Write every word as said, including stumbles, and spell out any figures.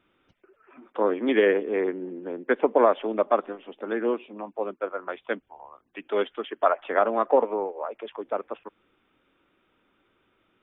Pois, mire, eh, empezo pola segunda parte. Os hosteleiros non poden perder máis tempo. Dito isto, se para chegar a un acordo hai que escoitar todas